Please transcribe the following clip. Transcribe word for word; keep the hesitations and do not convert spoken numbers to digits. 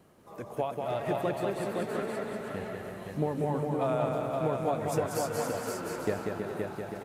The quad, uh, hip flexors? Hip flexors? Yeah. More, more, more, uh, more quadriceps. Yeah, yeah, yeah, yeah, yeah.